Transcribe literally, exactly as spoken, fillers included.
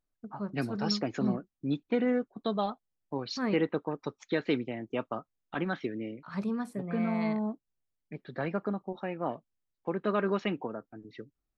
あ、でもそれの、確かにそのはい。似てる言葉を知っはい。てるとことつきやすいみたいなのってやっぱありますよね。あります僕ね。の、えっと、大学の後輩がポルトガル語専攻だったんですよ。